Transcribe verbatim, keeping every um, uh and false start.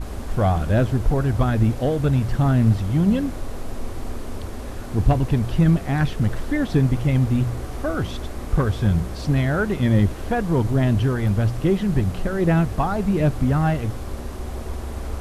fraud. As reported by the Albany Times-Union, Republican Kim Ash McPherson became the first person snared in a federal grand jury investigation being carried out by the F B I